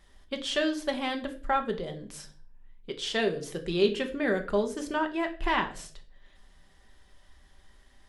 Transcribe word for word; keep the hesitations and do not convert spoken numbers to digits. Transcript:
It shows the hand of providence. It shows that the age of miracles is not yet past.